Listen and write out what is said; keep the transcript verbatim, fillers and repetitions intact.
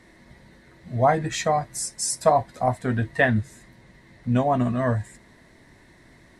Why the shots stopped after the tenth, no one on Earth.